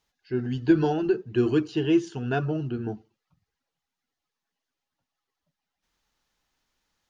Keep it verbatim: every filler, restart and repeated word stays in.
Je lui demande de retirer son amendement.